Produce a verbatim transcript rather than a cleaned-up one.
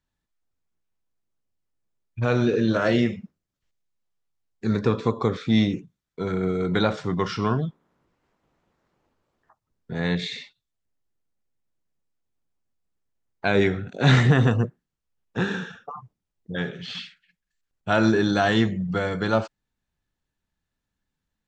هل اللعيب اللي انت بتفكر فيه آه، بيلعب في برشلونة؟ ماشي. ايوه. ماشي. هل اللعيب بيلعب